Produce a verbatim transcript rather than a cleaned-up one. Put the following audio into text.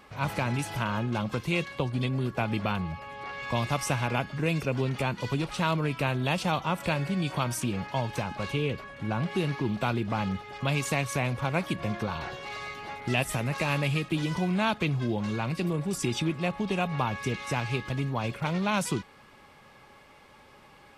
อัฟกานิสถานหลังประเทศตกอยู่ในมือตาลิบันกองทัพสหรัฐเร่งกระบวนการอพยพชาวอเมริกันและชาวอัฟกันที่มีความเสี่ยงออกจากประเทศหลังเตือนกลุ่มตาลิบันไม่ให้แทรกแซงภารกิจดังกล่าวและสถานการณ์ในเฮติยังคงน่าเป็นห่วงหลังจำนวนผู้เสียชีวิตและผู้ได้รับบาดเจ็บจากเหตุแผ่นดินไหวครั้งล่าสุด